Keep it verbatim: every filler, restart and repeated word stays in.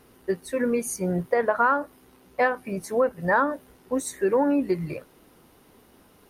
d tulmisin n talɣa iɣef yettwabna usefru ilelli.